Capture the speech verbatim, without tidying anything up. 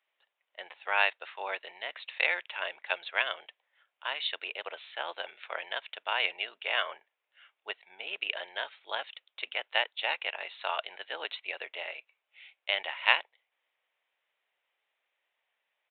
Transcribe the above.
and thrive before the next fair time comes round, I shall be able to sell them for enough to buy a new gown, with maybe enough left to get that jacket I saw in the village the other day, and a hat